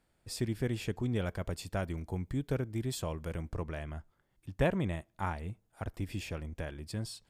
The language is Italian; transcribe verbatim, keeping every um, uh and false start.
Si riferisce quindi alla capacità di un computer di risolvere un problema. Il termine A I, Artificial Intelligence,